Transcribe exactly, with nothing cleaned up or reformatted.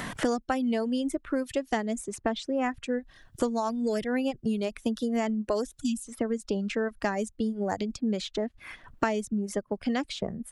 Philip by no means approved of Venice, especially after the long loitering at Munich, thinking that in both places there was danger of Guy's being led into mischief by his musical connections.